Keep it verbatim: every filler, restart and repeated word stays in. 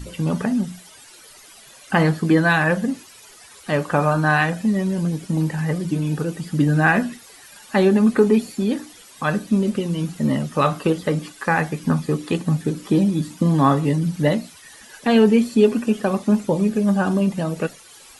De meu pai não. Aí eu subia na árvore. Aí eu ficava lá na árvore, né? Minha mãe com muita raiva de mim por eu ter subido na árvore. Aí eu lembro que eu descia. Olha que independência, né? Eu falava que eu ia sair de casa, que não sei o que, que não sei o que. Isso com nove anos, dez. Aí eu descia porque eu estava com fome e perguntava a mãe dela pra